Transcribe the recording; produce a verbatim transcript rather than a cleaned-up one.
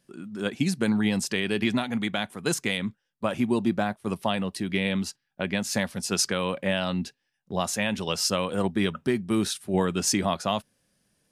he's been reinstated. He's not going to be back for this game, but he will be back for the final two games against San Francisco and Los Angeles. So it'll be a big boost for the Seahawks offense.